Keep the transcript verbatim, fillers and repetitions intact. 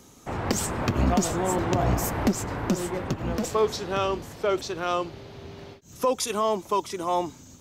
Folks at home, folks at home, folks at home, folks at home.